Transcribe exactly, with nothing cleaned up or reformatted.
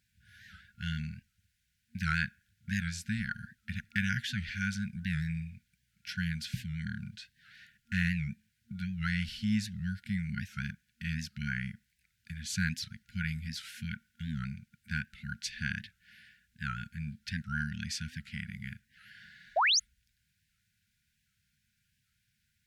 um, that that is there. It, it actually hasn't been transformed, and the way he's working with it is by, in a sense, like putting his foot on that part's head uh, and temporarily suffocating it.